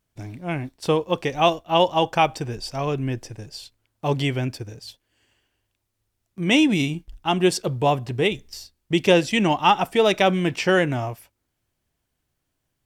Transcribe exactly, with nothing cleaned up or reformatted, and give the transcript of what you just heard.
All right. So okay, I'll I'll I'll cop to this. I'll admit to this. I'll give in to this. Maybe I'm just above debates because you know I, I feel like I'm mature enough